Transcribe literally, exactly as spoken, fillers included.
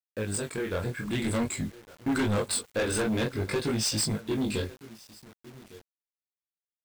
elles accueillent la République vaincue. Huguenotes, elles admettent le catholicisme émigré.